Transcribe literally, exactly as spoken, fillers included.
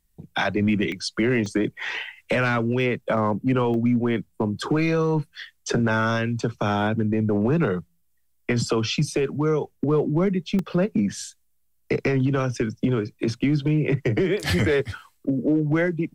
I didn't even experience it. And I went, um, you know, we went from twelve to nine to five and then the winter. And so she said, well, well, where did you place? And, and you know, I said, you know, excuse me. She said, well, where did